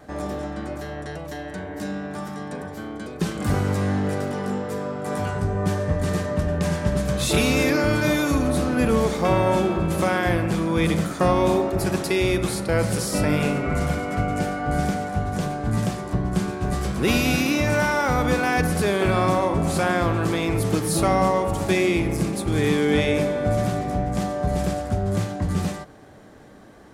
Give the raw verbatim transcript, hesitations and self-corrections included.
She'll lose a little hope, find a way to cope till the table starts to sing. The lobby lights turn off, sound remains but soft, fades into a ring.